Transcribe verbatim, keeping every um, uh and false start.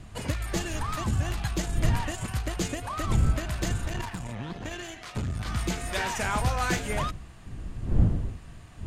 That's how I like it.